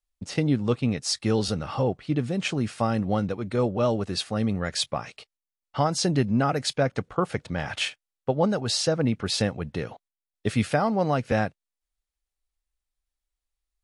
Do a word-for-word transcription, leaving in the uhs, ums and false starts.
continued looking at skills in the hope he'd eventually find one that would go well with his Flaming Rex spike. Hansen did not expect a perfect match, but one that was seventy percent would do. If he found one like that,